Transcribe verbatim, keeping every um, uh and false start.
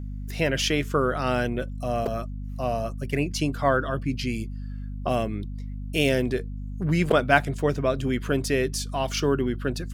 Hannah Schaefer on uh, uh, like an eighteen card R P G. Um, and we've went back and forth about, do we print it offshore? Do we print it